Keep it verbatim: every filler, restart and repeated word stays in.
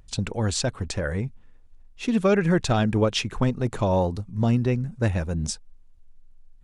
or a secretary, she devoted her time to what she quaintly called minding the heavens.